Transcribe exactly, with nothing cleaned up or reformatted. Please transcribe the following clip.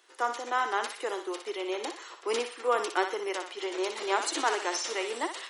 tantana na ny fitoeran-doam-pirenena ho ny filohan'ny antenmeram-pirenena ny antso ny malagasy irahina